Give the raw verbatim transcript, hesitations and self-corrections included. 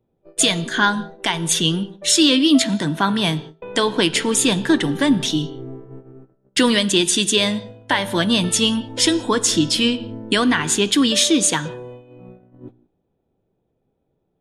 健康、感情、事业运程等方面都会出现各种问题。中元节期间拜佛念经、生活起居有哪些注意事项？